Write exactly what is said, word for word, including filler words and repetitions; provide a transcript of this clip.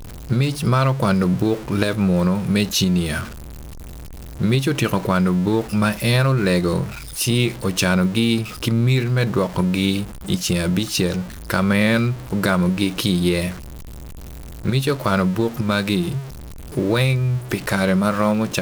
Mic maro kwano buk leb munu me cinia. Mic otyeko kwano buk ma en olego ci ocanogi ki mil me dwokogi i ceng abicel ka ma en ogamogi ki iye. Mic okwano buk magi weng pi kare ma romo